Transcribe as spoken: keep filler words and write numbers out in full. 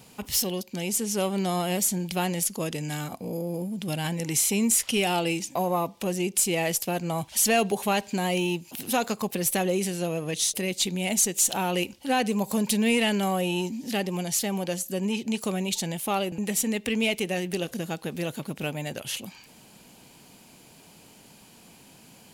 Apsolutno izazovno. Ja sam dvanaest godina u dvorani Lisinski, ali ova pozicija je stvarno sveobuhvatna i svakako predstavlja izazove već treći mjesec, ali radimo kontinuirano i radimo na svemu da, da nikome ništa ne fali, da se ne primijeti da je bilo kakve, bilo kakve promjene došlo.